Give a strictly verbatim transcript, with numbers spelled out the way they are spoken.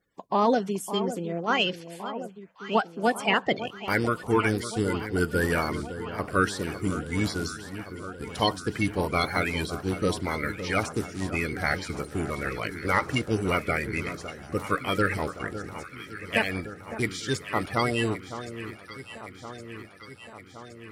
all of these things in your life, what what's happening? I'm recording soon with a um, a person who uses, talks to people about how to use a glucose monitor just to see the impacts of the food on their life. Not people who have diabetes, but for other health reasons. And it's just, I'm telling you,